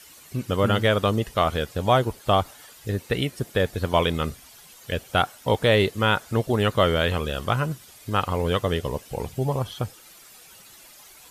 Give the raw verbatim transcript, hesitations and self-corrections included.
Me voidaan mm. kertoa, mitkä asiat se vaikuttaa, ja sitten itse teette sen valinnan, että okei, mä nukun joka yö ihan liian vähän, mä haluan joka viikonloppu olla humalassa.